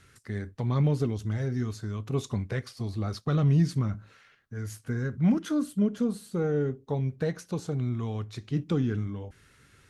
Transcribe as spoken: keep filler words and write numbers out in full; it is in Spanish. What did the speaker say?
que tomamos de los medios y de otros contextos, la escuela misma, este, muchos, muchos eh, contextos en lo chiquito y en lo